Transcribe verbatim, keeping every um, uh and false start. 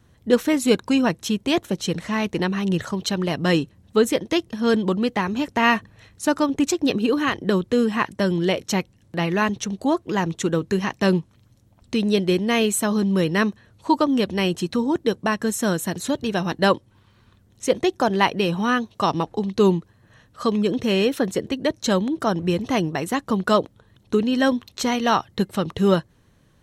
được phê duyệt quy hoạch chi tiết và triển khai từ năm hai nghìn không trăm lẻ bảy với diện tích hơn bốn mươi tám héc ta do Công ty trách nhiệm hữu hạn đầu tư hạ tầng Lệ Trạch, Đài Loan, Trung Quốc làm chủ đầu tư hạ tầng. Tuy nhiên đến nay, sau hơn mười năm, khu công nghiệp này chỉ thu hút được ba cơ sở sản xuất đi vào hoạt động. Diện tích còn lại để hoang, cỏ mọc um tùm. Không những thế, phần diện tích đất trống còn biến thành bãi rác công cộng, túi ni lông, chai lọ, thực phẩm thừa.